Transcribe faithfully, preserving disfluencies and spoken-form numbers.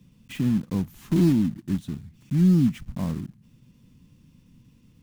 of food is a huge part